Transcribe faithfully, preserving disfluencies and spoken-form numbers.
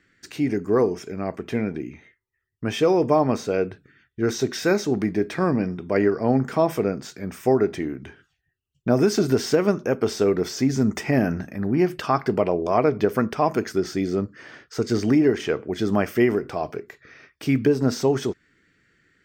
is key to growth and opportunity. Michelle Obama said, "Your success will be determined by your own confidence and fortitude." Now, this is the seventh episode of Season ten, and we have talked about a lot of different topics this season, such as leadership, which is my favorite topic, key business social